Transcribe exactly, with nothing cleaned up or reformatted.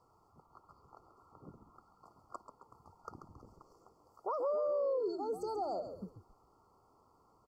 Woohoo! You guys did it!